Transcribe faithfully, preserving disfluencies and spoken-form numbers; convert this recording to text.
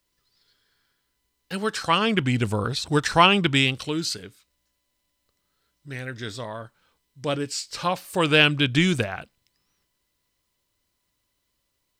And we're trying to be diverse. We're trying to be inclusive. Managers are. But it's tough for them to do that.